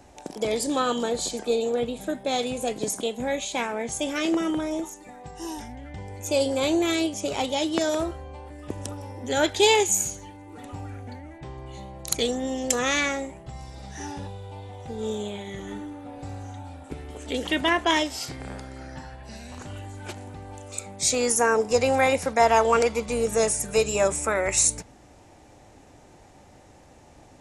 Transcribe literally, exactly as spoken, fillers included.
There's Mama. She's getting ready for beddies. I just gave her a shower. Say hi, Mamas. Say night-night. Say ayayo. Blow a kiss. Say mwah. Yeah. Drink your bye-byes. She's um, getting ready for bed. I wanted to do this video first.